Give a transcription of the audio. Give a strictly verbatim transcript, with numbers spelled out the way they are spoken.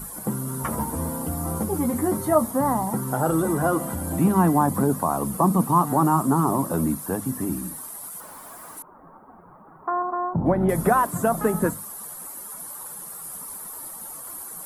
You did a good job there. I had a little help. D I Y Profile bumper part one out now, only thirty p. When you got something to...